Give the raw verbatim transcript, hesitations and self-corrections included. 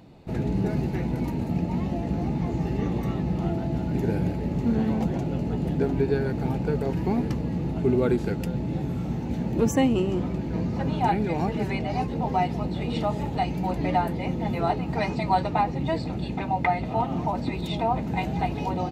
एकदम ले जाएगा कहाँ तक आपको? फुलवाड़ी तक। वो सही सभी यात्री mobile phone switch off flight mode पे डाल दें। धन्यवाद। Requesting all the passengers to keep your mobile phone for switch off and flight mode.